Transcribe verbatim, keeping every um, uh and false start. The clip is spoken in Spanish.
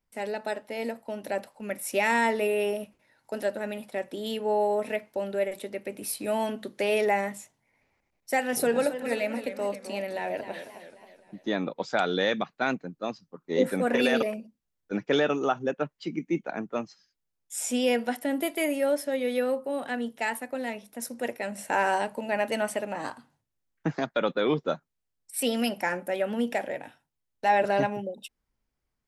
Revisar la parte de los contratos comerciales, contratos administrativos, respondo derechos de petición, tutelas. O sea, resuelvo los problemas que todos tienen, la verdad. Entiendo. O sea, lees bastante entonces, porque Uf, tenés, que leer, tenés que leer las letras chiquititas entonces. Sí, es bastante tedioso. Yo llego co- a mi casa con la vista súper cansada, con ganas de no hacer nada. Pero te gusta. Sí, me encanta. Yo amo mi carrera. La verdad, la amo mucho.